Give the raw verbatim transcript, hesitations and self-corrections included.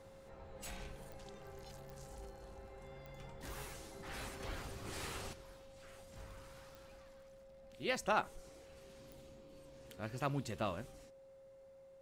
Y ya está. La verdad es que está muy chetado, ¿eh?